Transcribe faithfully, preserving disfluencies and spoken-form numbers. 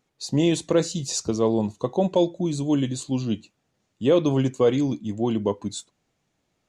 – Смею спросить, – сказал он, – в каком полку изволили служить? Я удовлетворил его любопытству.